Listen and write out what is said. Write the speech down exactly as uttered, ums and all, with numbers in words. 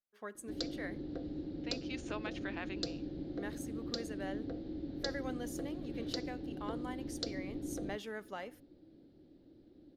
reports in the future. Thank you so much for having me. Merci beaucoup, Isabelle. For everyone listening, you can check out the online experience, Measure of Life,